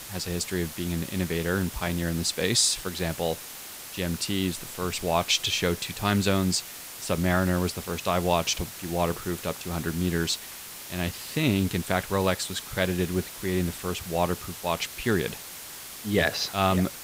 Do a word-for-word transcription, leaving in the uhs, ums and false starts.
has a history of being an innovator and pioneer in the space. For example, G M T is the first watch to show two time zones. Submariner was the first dive watch to be waterproofed up to one hundred meters. And I think, in fact, Rolex was credited with creating the first waterproof watch, period. Yes. Um, yeah.